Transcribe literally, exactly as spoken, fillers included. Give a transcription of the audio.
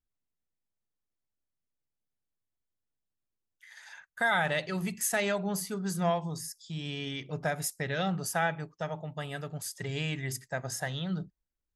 Cara, eu vi que saíram alguns filmes novos que eu tava esperando, sabe? Eu tava acompanhando alguns trailers que tava saindo.